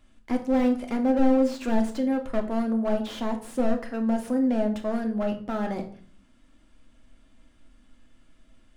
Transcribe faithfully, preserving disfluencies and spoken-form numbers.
At length Amabel was dressed in her purple and white shot silk, her muslin mantle and white bonnet.